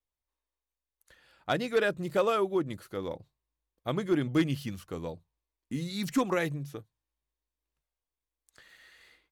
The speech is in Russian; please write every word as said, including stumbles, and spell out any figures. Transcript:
Они говорят, Николай Угодник сказал, а мы говорим, Бенни Хинн сказал. И, и в чем разница?